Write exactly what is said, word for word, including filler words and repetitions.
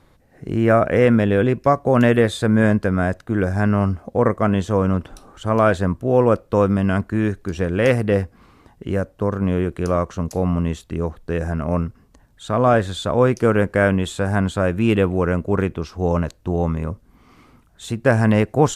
Ja Eemeli oli pakon edessä myöntämään, että kyllä hän on organisoinut salaisen puoluetoiminnan Kyyhkysen lehden ja Tornionjokilaakson kommunistijohtaja hän on. Salaisessa oikeudenkäynnissä hän sai viiden vuoden kuritushuonetuomio. Sitä hän ei koskaan